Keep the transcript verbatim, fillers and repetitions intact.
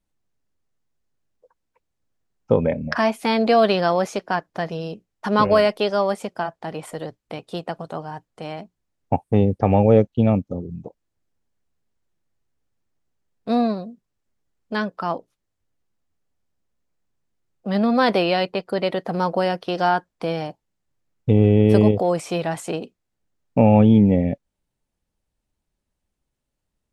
そうだよね。海鮮料理が美味しかったり、卵うん。焼きが美味しかったりするって聞いたことがあって、あ、えー、卵焼きなんてあるんだ。うん。なんか、目の前で焼いてくれる卵焼きがあって、えすごー、く美味しいらしい。あー、いいね。